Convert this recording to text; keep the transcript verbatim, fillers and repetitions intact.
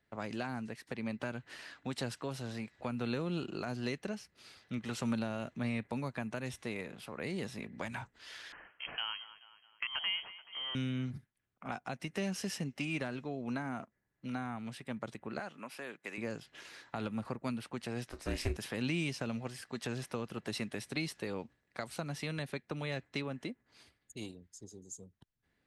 bailando, experimentar muchas cosas y cuando leo las letras, incluso me la me pongo a cantar este sobre ellas y bueno, mm, a, a ti te hace sentir algo, una una música en particular, no sé, que digas, a lo mejor cuando escuchas esto te sientes feliz, a lo mejor si escuchas esto otro te sientes triste o causan así un efecto muy activo en ti. Sí, sí, sí, sí, sí.